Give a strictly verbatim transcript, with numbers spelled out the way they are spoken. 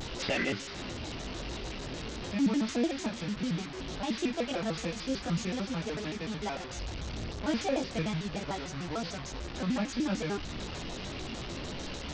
Damn it. En Buenos Aires, Argentina, hay gente que los ejercicios considera mayormente aislados. Hoy se les pegan intervalos de voto, con máximos de ocho.